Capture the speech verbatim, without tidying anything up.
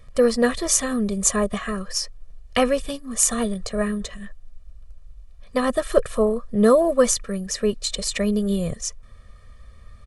There was not a sound inside the house. Everything was silent around her. Neither footfall nor whisperings reached her straining ears.